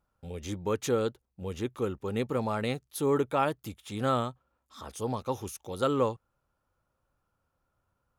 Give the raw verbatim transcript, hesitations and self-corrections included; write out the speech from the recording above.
म्हजी बचत म्हजे कल्पनेप्रमाणें चड काळ तिगची ना हाचो म्हाका हुसको जाल्लो.